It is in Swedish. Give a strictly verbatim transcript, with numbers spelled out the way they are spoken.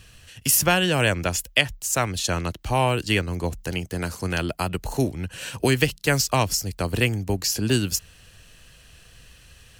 I Sverige har endast ett samkönat par genomgått en internationell adoption och i veckans avsnitt av Regnbågsliv